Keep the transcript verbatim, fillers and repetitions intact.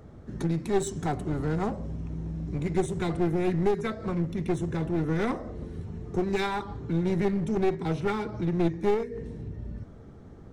cliquer sur quatre-vingts, cliquer sur quatre-vingts, immédiatement cliquer sur quatre-vingts, quand il y a, il vient tourner page là, il mettait